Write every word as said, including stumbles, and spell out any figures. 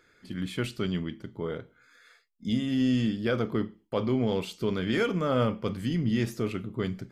или еще что-нибудь такое. И я такой подумал, что, наверное, под Vim есть тоже какой-нибудь